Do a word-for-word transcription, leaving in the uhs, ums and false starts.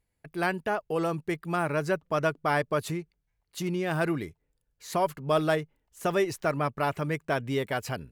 Atlanta ओलम्पिकमा रजत पदक पाएपछि चिनियाँहरूले सफ्टबललाई सबै स्तरमा प्राथमिकता दिएका छन्।